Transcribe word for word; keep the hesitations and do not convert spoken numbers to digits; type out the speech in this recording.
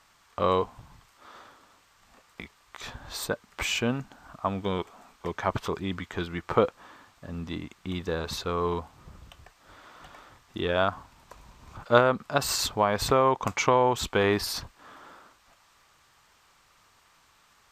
O exception. I'm going to go capital E because we put in the E there, so yeah. Um, S Y S O control space